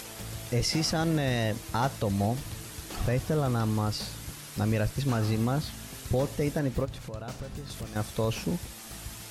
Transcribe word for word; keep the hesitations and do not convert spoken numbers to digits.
Εσύ σαν ε, άτομο θα ήθελα να μας να μοιραστείς μαζί μας πότε ήταν η πρώτη φορά που έπιασες τον εαυτό σου